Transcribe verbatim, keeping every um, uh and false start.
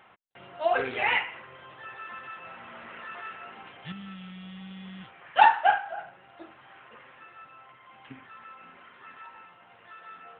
Oh shit!